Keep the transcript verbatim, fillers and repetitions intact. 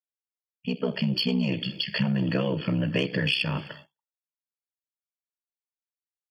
People continued to come and go from the baker's shop.